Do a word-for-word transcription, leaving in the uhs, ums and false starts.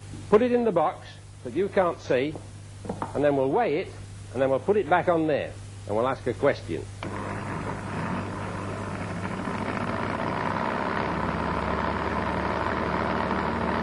put it in the box that you can't see, and then we'll weigh it, and then we'll put it back on there, and we'll ask a question.